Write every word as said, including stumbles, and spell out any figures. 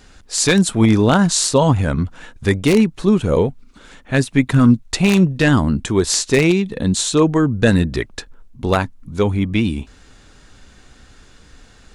Since we last saw him, the gay Pluto has become tamed down to a staid and sober Benedict, black though he be.